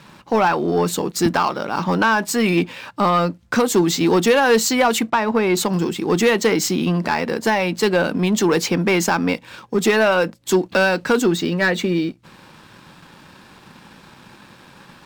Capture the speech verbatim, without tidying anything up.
后来我所知道的，然后那至于呃柯主席，我觉得是要去拜会宋主席，我觉得这也是应该的，在这个民主的前辈上面，我觉得主呃柯主席应该去。